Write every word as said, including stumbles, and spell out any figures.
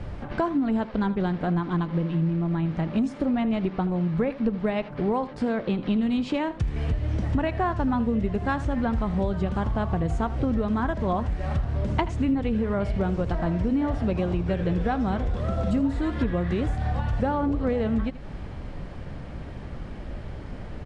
Kah melihat penampilan keenam anak band ini memainkan instrumennya di panggung Break the Break World Tour in Indonesia? Mereka akan manggung di The Casablanca Hall, Jakarta pada Sabtu dua Maret loh. Ex-Dinnery Heroes beranggotakan Gunil sebagai leader dan drummer, Jungsu keyboardist, Gaon rhythm